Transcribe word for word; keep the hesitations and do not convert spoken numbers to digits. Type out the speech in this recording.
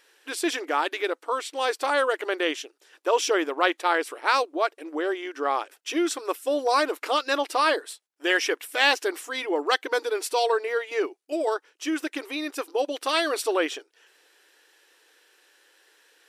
Decision Guide to get a personalized tire recommendation. They'll show you the right tires for how, what, and where you drive. Choose from the full line of Continental tires. They're shipped fast and free to a recommended installer near you. Or choose the convenience of mobile tire installation.